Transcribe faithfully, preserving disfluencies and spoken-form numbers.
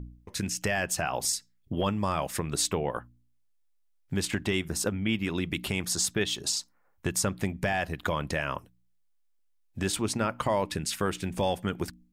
Hamilton's dad's house, one mile from the store. Mister Davis immediately became suspicious that something bad had gone down. This was not Carlton's first involvement with